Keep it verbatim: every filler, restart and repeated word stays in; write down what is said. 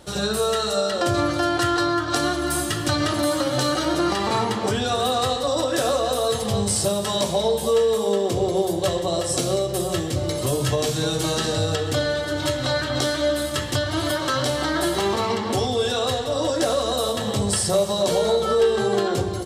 Uyan uyan sabah oldu namazını kılma deme. Uyan uyan sabah oldu